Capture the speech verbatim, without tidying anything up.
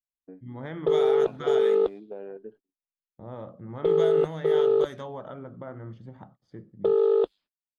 المهم بقى قعد بقى إيه، يعني بقى رخم. اه المهم بقى ان هو ايه قعد بقى يدور، قال لك بقى انا مش هسيب حق الست دي.